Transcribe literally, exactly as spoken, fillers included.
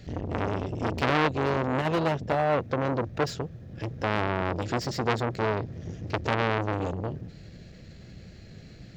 Eh, y creo que nadie le está tomando el peso a esta difícil situación que, que estamos viviendo.